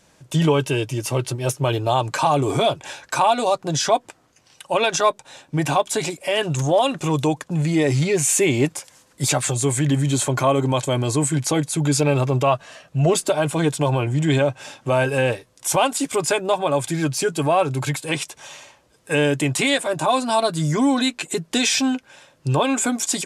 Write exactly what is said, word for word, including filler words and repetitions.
die Leute, die jetzt heute zum ersten Mal den Namen Carlo hören. Carlo hat einen Shop, Online-Shop mit hauptsächlich And One Produkten, wie ihr hier seht. Ich habe schon so viele Videos von Carlo gemacht, weil er mir so viel Zeug zugesendet hat und da musste einfach jetzt nochmal ein Video her, weil äh, zwanzig Prozent nochmal auf die reduzierte Ware. Du kriegst echt äh, den T F tausend H D, die Euroleague Edition, neunundfünfzig